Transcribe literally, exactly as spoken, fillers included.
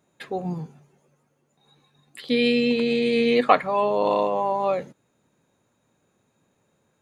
ทุ่ม พี่ขอโทษ